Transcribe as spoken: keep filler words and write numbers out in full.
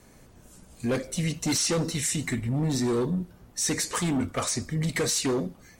L'activité scientifique du muséum s'exprime par ses publications